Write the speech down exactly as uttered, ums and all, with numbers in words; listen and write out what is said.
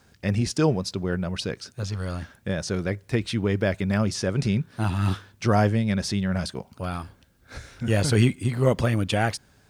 and he still wants to wear number six. Does he really? Yeah, so that takes you way back, and now he's seventeen, uh-huh. driving, and a senior in high school. Wow. Yeah, so he, he grew up playing with Jackson.